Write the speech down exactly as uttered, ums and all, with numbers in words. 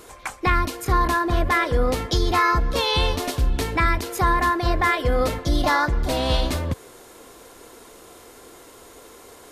나처럼 해봐요 이렇게. 나처럼 해봐요 이렇게.